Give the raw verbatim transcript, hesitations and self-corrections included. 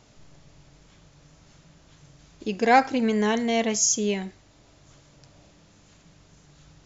игра криминальная россия